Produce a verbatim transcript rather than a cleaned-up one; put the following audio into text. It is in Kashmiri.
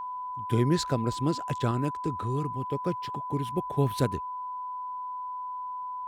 دویمِس کمرس منٛز اچانک تہٕ غٲر متوقع چِكہِ كورُس بہٕ خوفزدٕ ۔